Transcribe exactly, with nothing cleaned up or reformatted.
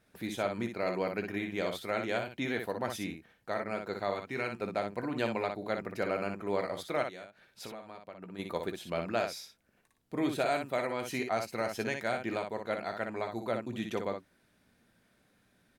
Visa mitra luar negeri di Australia direformasi karena kekhawatiran tentang perlunya melakukan perjalanan keluar Australia selama pandemi covid sembilan belas. Perusahaan farmasi AstraZeneca dilaporkan akan melakukan uji coba